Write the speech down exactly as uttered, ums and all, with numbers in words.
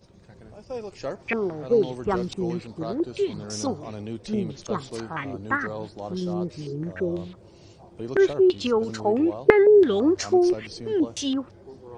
I thought he looked sharp. I don't overjudge goalies in practice when they're in a, on a new team, especially uh, new drills, a lot of shots. Uh, but he looked sharp. He's been in the league a while. I'm excited to see him play.